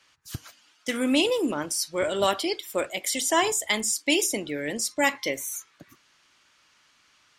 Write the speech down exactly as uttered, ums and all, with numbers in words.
The remaining months were allotted for exercise and space endurance practice.